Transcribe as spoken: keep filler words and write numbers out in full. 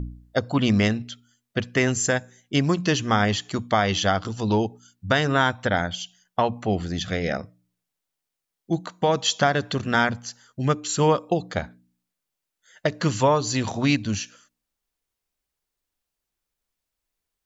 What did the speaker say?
acolhimento, pertença e muitas mais que o Pai já revelou bem lá atrás ao povo de Israel. O que pode estar a tornar-te uma pessoa oca? A que vozes e ruídos